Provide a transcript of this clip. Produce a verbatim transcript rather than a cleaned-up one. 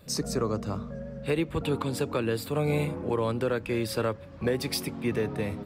식스로 같아. 해리포터 컨셉과 레스토랑에 올 언더라 게이 서랍 매직 스틱 비대 때